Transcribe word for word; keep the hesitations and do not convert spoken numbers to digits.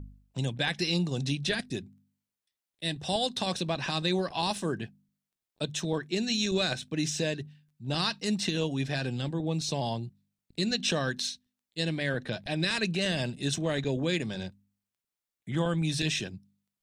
you know, back to England dejected. And Paul talks about how they were offered a tour in the U S, but he said, not until we've had a number one song in the charts in America. And that, again, is where I go, wait a minute. You're a musician.